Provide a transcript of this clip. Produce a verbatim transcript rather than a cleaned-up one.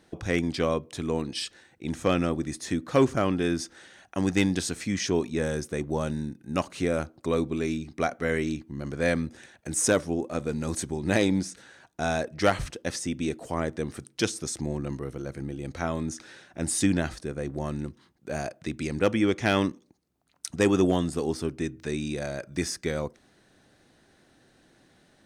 paying job to launch Inferno with his two co-founders. And within just a few short years, they won Nokia globally, BlackBerry, remember them, and several other notable names. Uh, Draft F C B acquired them for just the small number of eleven million pounds. And soon after, they won uh, the B M W account. They were the ones that also did the uh, This Girl.